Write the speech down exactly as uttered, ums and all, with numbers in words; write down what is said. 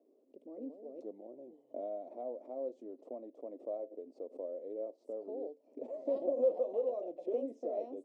Good morning, Floyd. Good morning. Uh, how how has your twenty twenty-five been so far? Ada, I'll start it's with cold. you. a, little, a little on the chilly side.